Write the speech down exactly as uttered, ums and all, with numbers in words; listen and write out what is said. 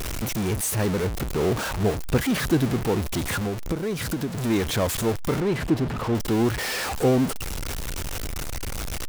Jetzt haben wir jemanden hier, der berichtet über Politik, der berichtet über die Wirtschaft, der berichtet über Kultur und